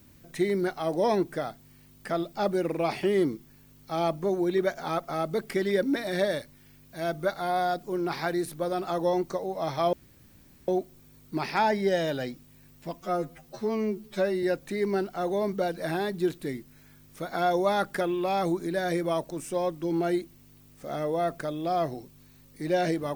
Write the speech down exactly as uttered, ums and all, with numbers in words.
tiimi agoonka kal abi raxiim aabba weliba aabba keliya ma ahee aabba aad u naxariis badan agoonka u ahaa maxaa yeelay faqad kunta yatiiman agoon baad ahaan jirtay fa aawaaka allaahu ilaahay baa ku soo dumay fa aawaaka allaahu ilaahay baa